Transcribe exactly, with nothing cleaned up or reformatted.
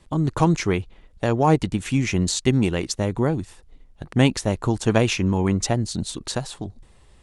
On the contrary, their wider diffusion stimulates their growth and makes their cultivation more intense and successful.